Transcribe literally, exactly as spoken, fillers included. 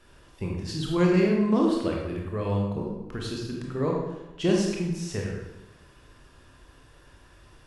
I think this is where they are most likely to grow, Uncle, persisted the girl. Just consider.